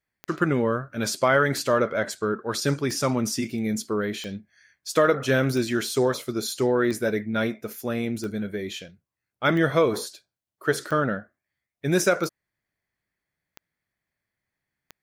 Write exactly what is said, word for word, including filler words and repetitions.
entrepreneur, an aspiring startup expert, or simply someone seeking inspiration, Startup Gems is your source for the stories that ignite the flames of innovation. I'm your host, Chris Kerner. In this episode,